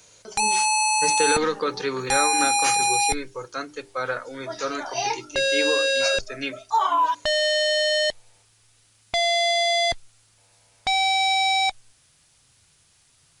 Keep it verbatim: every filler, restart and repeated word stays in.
Este logro contribuirá a una contribución importante para un entorno competitivo y sostenible.